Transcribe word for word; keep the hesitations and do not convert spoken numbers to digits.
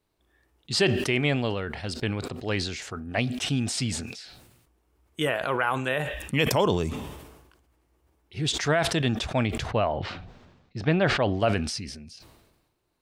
You said Damian Lillard has been with the Blazers for nineteen seasons. Yeah, around there. Yeah, totally. He was drafted in twenty twelve. He's been there for eleven seasons.